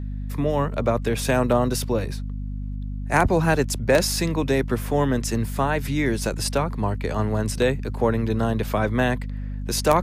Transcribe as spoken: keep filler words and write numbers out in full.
More about their sound-on displays. Apple had its best single-day performance in five years at the stock market on Wednesday, according to nine to five Mac. The stock